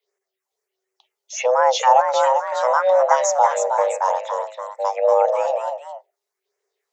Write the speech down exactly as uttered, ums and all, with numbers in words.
شما اشاره کنید که ما دست باز میکنیم براتون. مگه مرده این؟